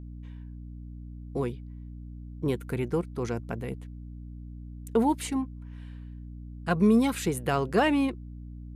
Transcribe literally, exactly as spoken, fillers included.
Ой, нет, коридор тоже отпадает. В общем, обменявшись долгами,